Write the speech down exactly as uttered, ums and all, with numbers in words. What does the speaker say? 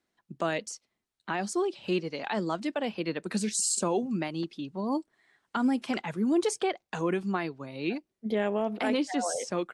But I also like hated it. I loved it, but I hated it because there's so many people. I'm like, can everyone just get out of my way? Yeah, well, and I it's just wait. so